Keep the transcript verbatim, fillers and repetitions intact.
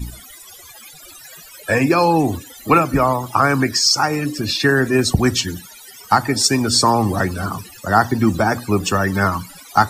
Hey, yo, what up, y'all? I am excited to share this with you. I could sing a song right now. Like I could do backflips right now. I